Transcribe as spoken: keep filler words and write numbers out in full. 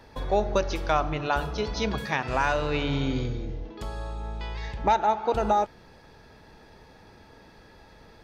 cô bật chỉ có mình lắng chia chia một khản lời bắt óc cô đã đọc